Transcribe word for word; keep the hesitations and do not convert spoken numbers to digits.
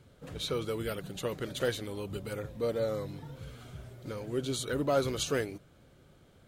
It shows that we got to control penetration a little bit better. But, um, you know, we're just, everybody's on a string.